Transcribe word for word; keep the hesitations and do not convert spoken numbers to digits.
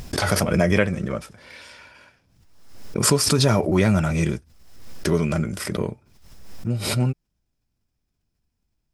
高さまで投げられないんで、まず。そうすると、じゃあ、親が投げるってことになるんですけど、もう本